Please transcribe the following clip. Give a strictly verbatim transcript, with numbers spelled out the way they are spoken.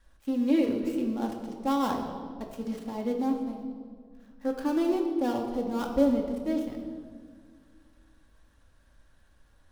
He knew she must decide, but she decided nothing. Her coming itself had not been a decision.